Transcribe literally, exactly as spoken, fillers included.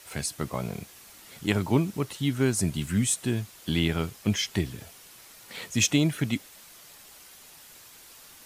fest begonnen. Ihre Grundmotive sind die Wüste, Leere und Stille. Sie stehen für die